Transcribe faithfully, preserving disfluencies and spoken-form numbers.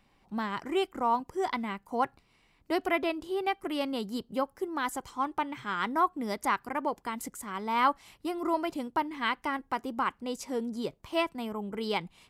มาเรียกร้องเพื่ออนาคตโดยประเด็นที่นักเรียนเนี่ยหยิบยกขึ้นมาสะท้อนปัญหานอกเหนือจากระบบการศึกษาแล้วยังรวมไปถึงปัญหาการปฏิบัติในเชิงเหยียดเพศในโรงเรียน